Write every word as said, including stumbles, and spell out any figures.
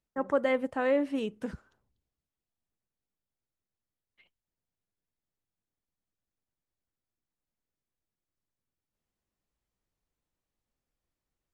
Se eu puder evitar, eu evito.